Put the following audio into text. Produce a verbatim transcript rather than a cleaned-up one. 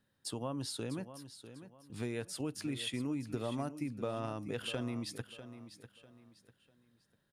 צורה מסוימת, ויצרו אצלי שינוי דרמטי באיך שאני מסתכל.